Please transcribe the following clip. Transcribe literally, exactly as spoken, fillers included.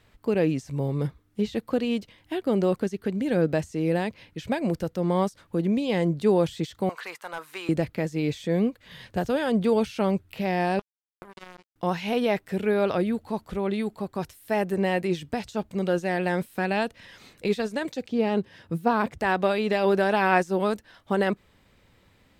koraizmom. És akkor így elgondolkozik, hogy miről beszélek, és megmutatom azt, hogy milyen gyors is konkrétan a védekezésünk. Tehát olyan gyorsan kell a helyekről, a lyukakról lyukakat fedned, és becsapnod az ellenfelet, és ez nem csak ilyen vágtába ide-oda rázod, hanem